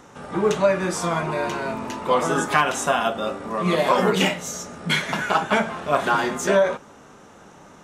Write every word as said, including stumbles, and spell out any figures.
We would play this on. Um, of course, this is kind of sad that we're on yeah. the phone. Oh yes. Nine. Yeah.